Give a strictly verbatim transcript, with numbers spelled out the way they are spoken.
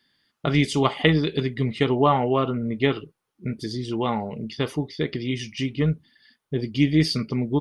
ad yettweḥḥid deg umkerwa war nnger n tzizwa deg tafukt akked yijeǧǧigen deg yidis n temguḍt